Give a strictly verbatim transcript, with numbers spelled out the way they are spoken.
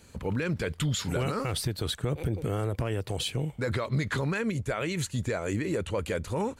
Problème, t'as tout sous la ouais, main. Un stéthoscope, un appareil à tension. D'accord, mais quand même, il t'arrive ce qui t'est arrivé il y a trois quatre ans,